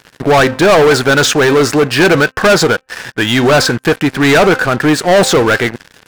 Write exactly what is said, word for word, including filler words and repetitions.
Guaidó is Venezuela's legitimate president. The U S and fifty-three other countries also recognize